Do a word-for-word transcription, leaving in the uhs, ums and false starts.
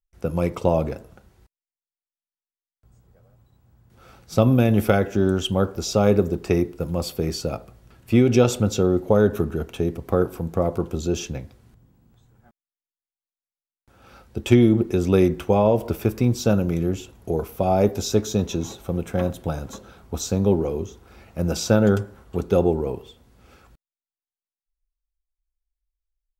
that might clog it. Some manufacturers mark the side of the tape that must face up. Few adjustments are required for drip tape apart from proper positioning. The tube is laid twelve to fifteen centimeters or five to six inches from the transplants with single rows and the center with double rows.